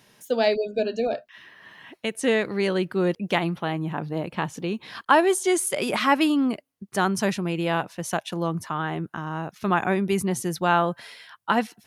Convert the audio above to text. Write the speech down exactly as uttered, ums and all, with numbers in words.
It's the way we've got to do it. It's a really good game plan you have there, Cassidy. I was just having done social media for such a long time, uh, for my own business as well. I've